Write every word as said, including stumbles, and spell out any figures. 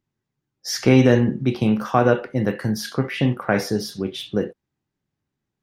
Skadden became caught up in the conscription crisis which split.